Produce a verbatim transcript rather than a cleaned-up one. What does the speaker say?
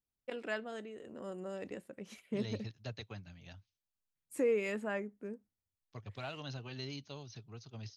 El Real Madrid no, no debería estar ahí. Y le dije, date cuenta, amiga. Sí, exacto. Porque por algo me sacó el dedito, se- por eso que me